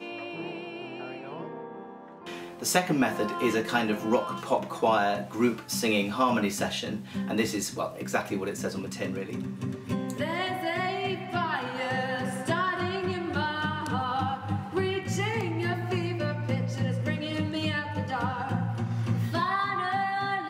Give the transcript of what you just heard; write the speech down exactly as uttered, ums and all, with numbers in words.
Carrying on. The second method is a kind of rock pop choir group singing harmony session, and this is, well, exactly what it says on the tin, really. There's a fire starting in my heart, reaching a fever pitch and it's bringing me out the dark. Finally,